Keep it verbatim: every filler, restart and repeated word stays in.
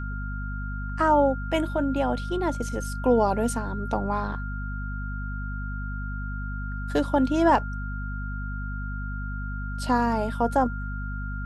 เอาเป็นคนเดียวที่นาร์ซิสซิสกลัวด้วยซ้ำตรงว่าคือคนที่แบบใช่เขาจะ